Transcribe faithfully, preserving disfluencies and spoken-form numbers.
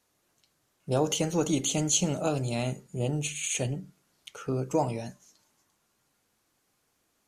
辽天祚帝天庆二年壬申科状元。